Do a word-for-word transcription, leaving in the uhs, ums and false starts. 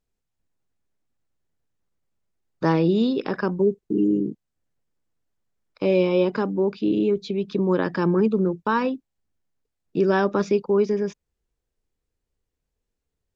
Daí acabou que, é, aí acabou que eu tive que morar com a mãe do meu pai, e lá eu passei coisas assim.